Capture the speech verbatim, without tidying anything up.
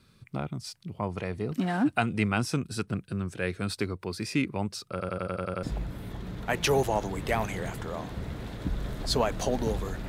naar, dat is nog wel vrij veel. Ja. En die mensen zitten in een vrij gunstige positie, want... Uh... I drove all the way down here after all. So I pulled over